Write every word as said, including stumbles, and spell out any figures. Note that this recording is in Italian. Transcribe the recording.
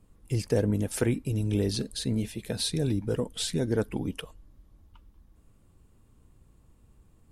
Il termine "free" in inglese significa sia libero sia gratuito.